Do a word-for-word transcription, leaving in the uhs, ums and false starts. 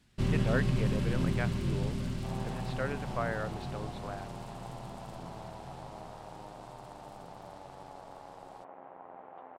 In the dark, he had evidently got fuel and had started a fire on the stone slab.